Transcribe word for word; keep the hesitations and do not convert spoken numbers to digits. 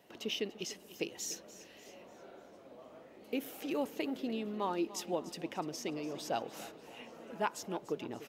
petition is fierce. If you're thinking you might want to become a singer yourself, that's not good enough.